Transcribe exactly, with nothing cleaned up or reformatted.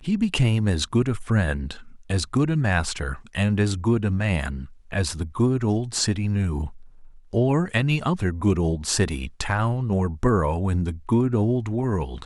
He became as good a friend, as good a master, and as good a man as the good old city knew, or any other good old city, town, or borough in the good old world.